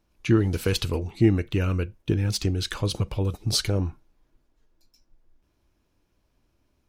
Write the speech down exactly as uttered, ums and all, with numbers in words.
During the festival, Hugh MacDiarmid denounced him as cosmopolitan scum.